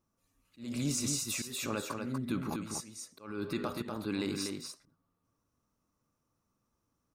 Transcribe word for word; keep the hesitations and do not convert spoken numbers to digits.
L'église est située sur la commune de Bruys, dans le département de l'Aisne.